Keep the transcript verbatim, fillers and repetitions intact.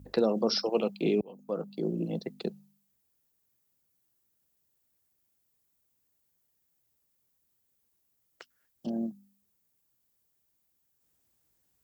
كده أخبار شغلك إيه وأخبارك إيه ودنيتك كده؟ إمم.